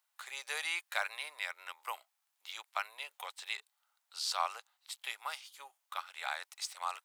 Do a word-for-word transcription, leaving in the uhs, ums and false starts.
خریدٲری کرنہِ نیرنہٕ برٛونٛہہ دِیِو پننہِ گۄژرِ زالہٕ زِ تُہۍ ما ہیٚکِو کانٛہہ رعایت استعمال